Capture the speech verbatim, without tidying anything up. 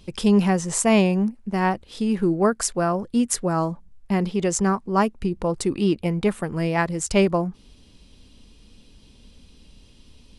The king has a saying that he who works well eats well, and he does not like people to eat indifferently at his table.